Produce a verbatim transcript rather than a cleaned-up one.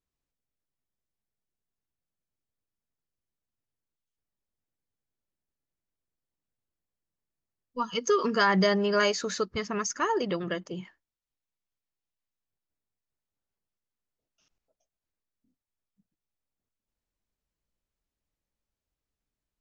Wah, itu nggak ada nilai susutnya sama sekali dong berarti ya.